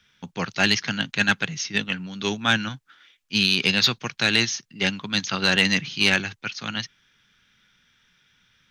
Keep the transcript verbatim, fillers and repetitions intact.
o portales que han, que han aparecido en el mundo humano, y en esos portales le han comenzado a dar energía a las personas